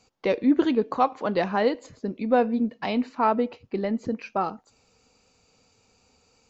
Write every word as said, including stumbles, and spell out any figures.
Der übrige Kopf und der Hals sind überwiegend einfarbig glänzend schwarz.